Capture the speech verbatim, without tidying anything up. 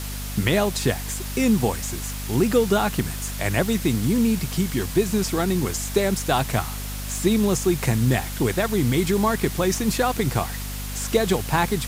Mail checks, invoices, legal documents, and everything you need to keep your business running with Stamps dot com. Seamlessly connect with every major marketplace and shopping cart. Schedule package